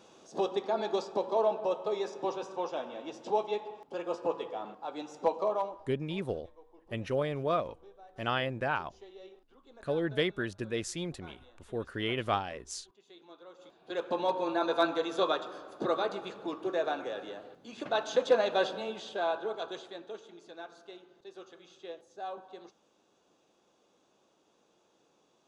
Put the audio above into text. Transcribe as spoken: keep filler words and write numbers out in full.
Spotykamy Go z pokorą, bo to jest Boże stworzenie. Jest człowiek, którego spotykam, a więc z pokorą... Good and evil, and joy and woe, and I and thou. Colored vapors did they seem to me before creative eyes. Które pomogą nam ewangelizować, wprowadzić w ich kulturę Ewangelię. I chyba trzecia, najważniejsza droga do świętości misjonarskiej to jest oczywiście całkiem